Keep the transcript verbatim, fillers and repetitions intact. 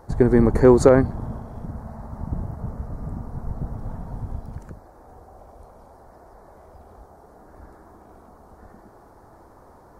It's going to be my kill zone.